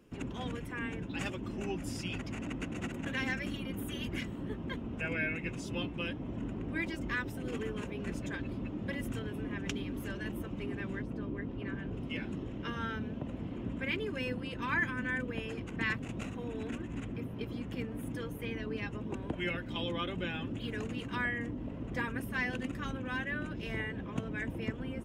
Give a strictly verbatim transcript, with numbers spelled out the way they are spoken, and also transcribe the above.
all the time. I have a cooled seat. And I have a heated seat. That way I don't get the swamp butt. We're just absolutely loving this truck. But it still doesn't have a name, so that's something that we're still working on. Yeah. Um, but anyway, we are on our way back home. If, if you can still say that we have a home. We are Colorado bound. You know, we are domiciled in Colorado, and all of our family is